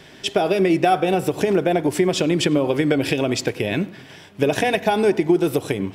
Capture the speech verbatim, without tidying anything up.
יש פערי מידע בין הזוכים לבין הגופים השונים שמעורבים במחיר למשתכן, ולכן הקמנו את איגוד הזוכים.